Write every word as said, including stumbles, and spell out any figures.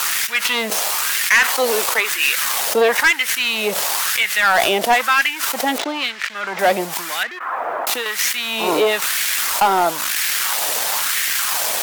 which is absolutely crazy. So they're trying to see if there are antibodies potentially in Komodo dragon blood to see if um,